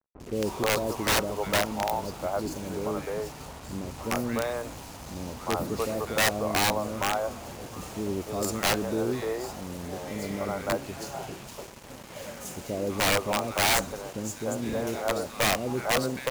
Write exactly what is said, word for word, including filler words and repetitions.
Okay, so I can go back home, so I have to sleep on a day. My friend, my foot for Pastor Alan Maya, he was a cousin for the days, and when I met you, which I was on class, and then I was